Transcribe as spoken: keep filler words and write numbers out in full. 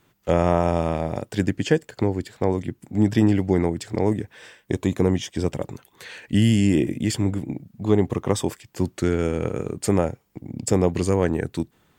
А три дэ-печать, как новая технология, внедрение любой новой технологии, это экономически затратно. И если мы говорим про кроссовки, тут цена, ценообразование тут